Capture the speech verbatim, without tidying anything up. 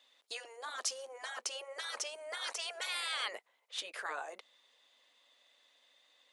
"You naughty, naughty, naughty, naughty man!" she cried.